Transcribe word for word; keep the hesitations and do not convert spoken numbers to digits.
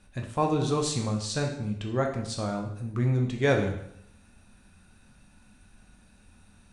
and Father Zosima sent me to reconcile and bring them together.